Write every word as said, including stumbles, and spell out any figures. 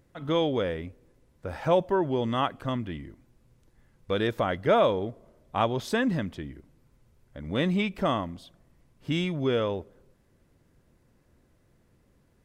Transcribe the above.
go away, the Helper will not come to you. But if I go, I will send him to you. And when he comes, he will